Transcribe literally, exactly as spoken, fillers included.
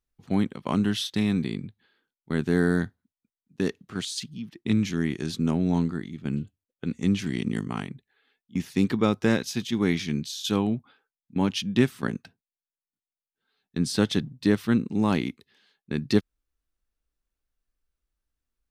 point of understanding where their the perceived injury is no longer even an injury in your mind. You think about that situation so much different, in such a different light, in a different